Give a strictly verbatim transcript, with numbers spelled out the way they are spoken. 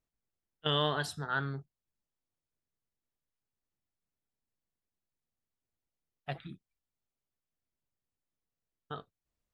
اه، اسمع عنه. اكيد. آه.